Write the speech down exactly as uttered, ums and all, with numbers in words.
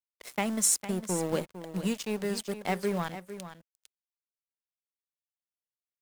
famous people, with YouTubers, with everyone.